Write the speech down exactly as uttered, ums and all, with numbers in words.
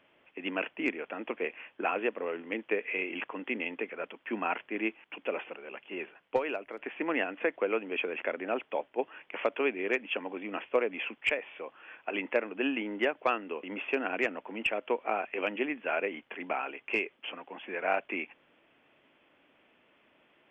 e di martirio, tanto che l'Asia probabilmente è il continente che ha dato più martiri tutta la storia della Chiesa. Poi l'altra testimonianza è quello invece del Cardinal Toppo, che ha fatto vedere, diciamo così, una storia di successo all'interno dell'India quando i missionari hanno cominciato a evangelizzare i tribali, che sono considerati